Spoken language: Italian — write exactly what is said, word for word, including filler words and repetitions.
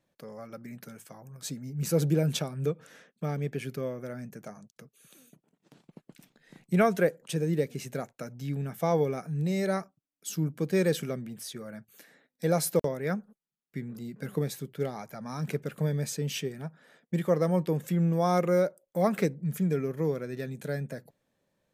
al Labirinto del Fauno. Sì, mi, mi sto sbilanciando, ma mi è piaciuto veramente tanto. Inoltre c'è da dire che si tratta di una favola nera sul potere e sull'ambizione. E la storia, quindi per come è strutturata, ma anche per come è messa in scena, mi ricorda molto un film noir o anche un film dell'orrore degli anni trenta e